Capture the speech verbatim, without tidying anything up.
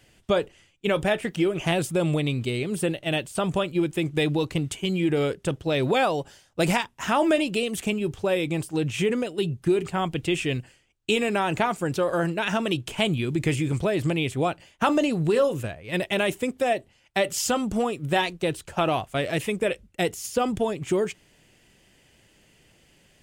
But, you know, Patrick Ewing has them winning games, and, and at some point you would think they will continue to, to play well. Like, ha- how many games can you play against legitimately good competition in a non-conference? Or, or not how many can you, because you can play as many as you want. How many will they? And and I think that at some point that gets cut off. I, I think that at some point, George...